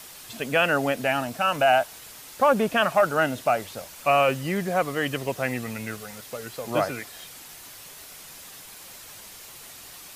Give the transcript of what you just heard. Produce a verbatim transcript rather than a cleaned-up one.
A gunner went down in combat, probably be kind of hard to run this by yourself. Uh, you'd have a very difficult time even maneuvering this by yourself. Right. This is